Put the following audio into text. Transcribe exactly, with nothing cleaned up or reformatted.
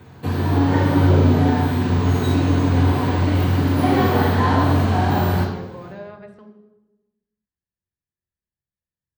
Agora vai ser um